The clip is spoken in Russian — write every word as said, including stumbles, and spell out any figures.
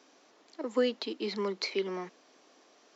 выйти из мультфильма